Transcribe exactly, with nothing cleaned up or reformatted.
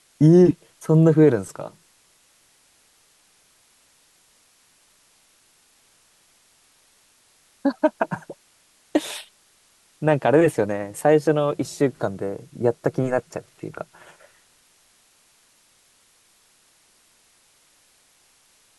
えー、そんな増えるんですか？なんかあれですよね。最初の一週間でやった気になっちゃうっていうか。